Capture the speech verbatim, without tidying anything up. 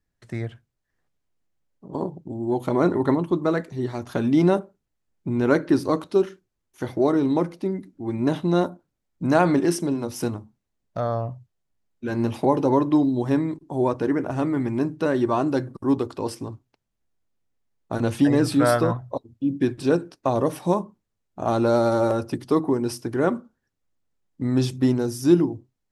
كتير. اه وكمان وكمان خد بالك، هي هتخلينا نركز اكتر في حوار الماركتينج، وان احنا نعمل اسم لنفسنا. اه. لان الحوار ده برضو مهم، هو تقريبا اهم من ان انت يبقى عندك برودكت اصلا. انا في ايوه ناس يا اسطى، فعلا. أو في بيتجات اعرفها على تيك توك وانستجرام، مش بينزلوا